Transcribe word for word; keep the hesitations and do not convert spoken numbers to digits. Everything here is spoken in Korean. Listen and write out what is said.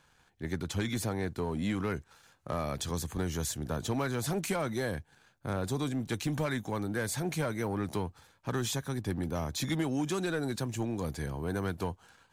이렇게 또 절기상의 또 이유를 아, 적어서 보내주셨습니다. 정말 저 상쾌하게 아, 저도 지금 긴팔을 입고 왔는데 상쾌하게 오늘 또 하루를 시작하게 됩니다. 지금이 오전이라는 게 참 좋은 것 같아요. 왜냐하면 또